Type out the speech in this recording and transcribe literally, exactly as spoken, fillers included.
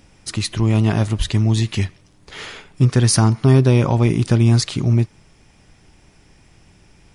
strujanja evropske muzike. Interesantno je da je ovaj italijanski umetnik